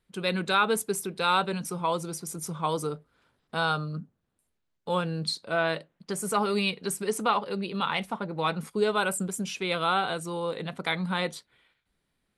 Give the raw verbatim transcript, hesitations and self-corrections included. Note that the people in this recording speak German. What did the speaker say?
du, wenn du da bist, bist du da, wenn du zu Hause bist, bist du zu Hause. Ähm, und äh, das ist auch irgendwie, das ist aber auch irgendwie immer einfacher geworden. Früher war das ein bisschen schwerer. Also in der Vergangenheit